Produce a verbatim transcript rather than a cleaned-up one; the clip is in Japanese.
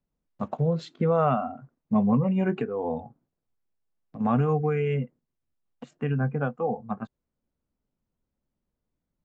まあ、公式は、まあ、ものによるけど、丸覚えしてるだけだと、まあ、